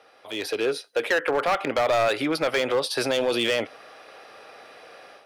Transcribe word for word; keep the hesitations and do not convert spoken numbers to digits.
obvious it is. The character we're talking about, uh, he was an evangelist. His name was Evangelist.